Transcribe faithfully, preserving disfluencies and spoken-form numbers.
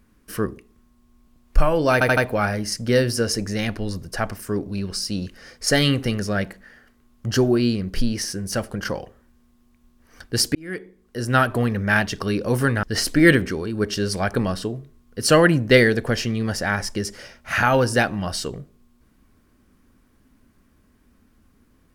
fruit. Poe likewise gives us examples of the type of fruit we will see, saying things like joy and peace and self-control. The Spirit is not going to magically overnight the spirit of joy, which is like a muscle. It's already there. The question you must ask is, how is that muscle